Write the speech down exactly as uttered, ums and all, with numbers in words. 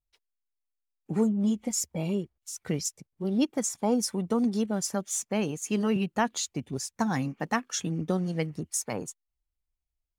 We need the space, Christy. We need the space. We don't give ourselves space. You know, you touched it with time, but actually we don't even give space.